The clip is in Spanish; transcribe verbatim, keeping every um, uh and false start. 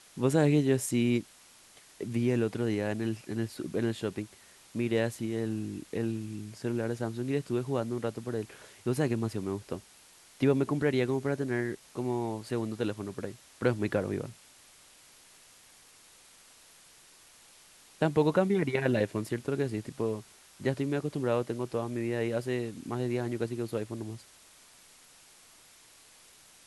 Vos sabés que yo sí vi el otro día en el, en el, su- en el shopping, miré así el, el celular de Samsung y estuve jugando un rato por él. Y vos sabés que demasiado me gustó. Tipo, me compraría como para tener como segundo teléfono por ahí. Pero es muy caro igual. Tampoco cambiaría el iPhone, ¿cierto? Lo que sí, tipo, ya estoy muy acostumbrado, tengo toda mi vida ahí, hace más de diez años casi que uso iPhone nomás.